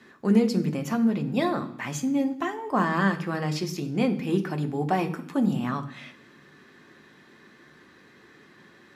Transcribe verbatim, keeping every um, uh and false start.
오늘 준비된 선물은요. 맛있는 빵과 교환하실 수 있는 베이커리 모바일 쿠폰이에요.